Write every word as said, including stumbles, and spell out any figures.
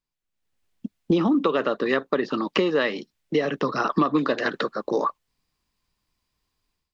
日本とかだとやっぱりその経済であるとか、まあ、文化であるとかこう